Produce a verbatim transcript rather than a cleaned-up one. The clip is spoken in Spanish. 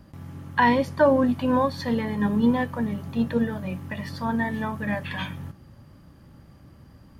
A esto último se le denomina con el título de "persona no grata".